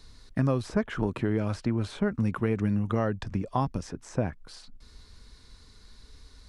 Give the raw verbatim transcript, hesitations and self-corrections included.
And though sexual curiosity was certainly greater in regard to the opposite sex.